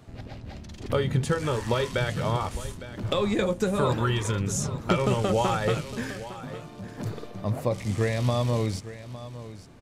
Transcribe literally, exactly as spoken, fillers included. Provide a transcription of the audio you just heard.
Oh, you can turn the light back off. Oh yeah, what the hell? For reasons. I don't know why. I'm fucking grandmama's.